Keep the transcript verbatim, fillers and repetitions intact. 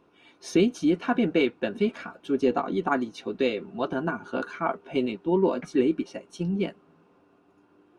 随即他便被本菲卡租借到意大利球队摩德纳和卡尔佩内多洛积累比赛经验。